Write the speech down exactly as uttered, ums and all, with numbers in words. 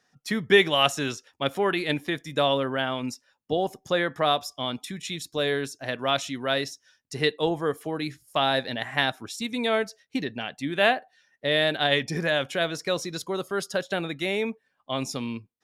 two big losses, my forty and fifty dollars rounds, both player props on two Chiefs players. I had Rashee Rice to hit over forty-five and a half receiving yards. He did not do that. And I did have Travis Kelce to score the first touchdown of the game on some